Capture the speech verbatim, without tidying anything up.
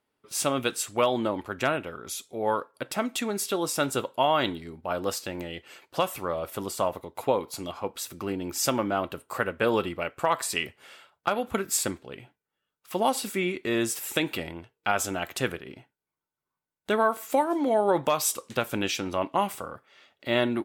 some of its well-known progenitors, or attempt to instill a sense of awe in you by listing a plethora of philosophical quotes in the hopes of gleaning some amount of credibility by proxy, I will put it simply. Philosophy is thinking as an activity. There are far more robust definitions on offer, and